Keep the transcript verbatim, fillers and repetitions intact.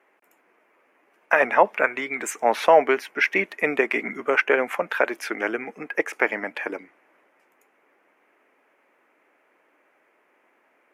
Ein Hauptanliegen des Ensembles besteht in der Gegenüberstellung von Traditionellem und Experimentellem.